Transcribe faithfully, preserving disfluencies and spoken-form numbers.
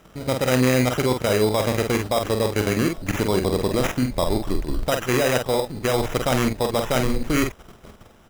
Na terenie naszego kraju uważam, że to jest bardzo dobry wynik. Wicewojewoda podlaski Paweł Krutul. Także ja jako białostoczanin, podlaskanin czuję